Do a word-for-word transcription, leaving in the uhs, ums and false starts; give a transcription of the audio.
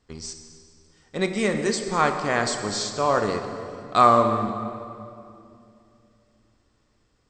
And again, this podcast was started um,